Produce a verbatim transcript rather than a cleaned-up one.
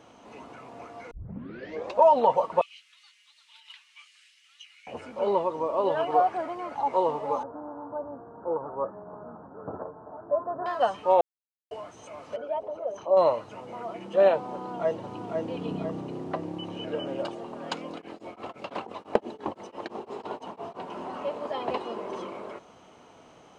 Allahu Akbar. Allahu Akbar. Allahu Akbar. Allahu Akbar. Allahu Akbar. Betul tu kan? Oh. Tadi jatuh ke? Oh. Ya. I I Ya ya. Careful sayang, careful.